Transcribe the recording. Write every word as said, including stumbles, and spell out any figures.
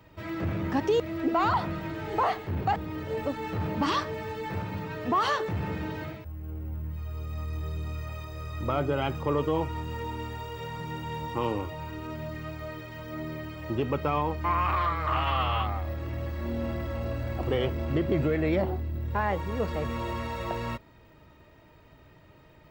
கதி பா பா பா பா बा बा जरा आँख खोलो तो। हाँ जी बताओ अपने बीपी જોઈ લઈએ। हाँ जी वो साहब